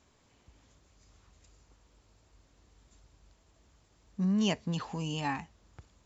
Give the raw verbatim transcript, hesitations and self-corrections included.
нет нихуя